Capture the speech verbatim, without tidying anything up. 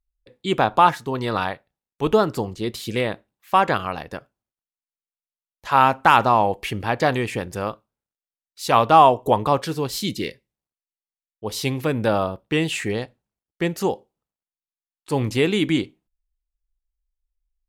一百八十多年来不断总结提炼发展而来的。它大到品牌战略选择，小到广告制作细节。我兴奋地边学边做，总结利弊，